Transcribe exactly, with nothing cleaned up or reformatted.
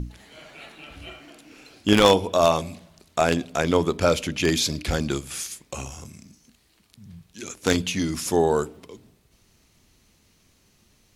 You know, um, I, I know that Pastor Jason kind of um, thanked you for